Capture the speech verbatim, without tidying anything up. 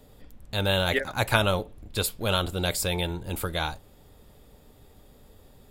And then I, yeah. I kind of just went on to the next thing and, and forgot.